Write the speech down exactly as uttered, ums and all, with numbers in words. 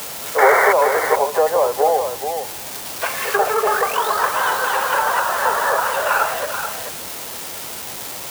원수 아웃에서 걱정하지 말고.